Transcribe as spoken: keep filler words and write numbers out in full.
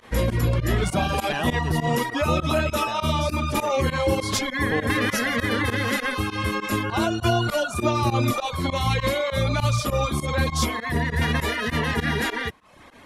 I zachód ja gledam twoje oczy, a dobro znam da traje našoj sreći.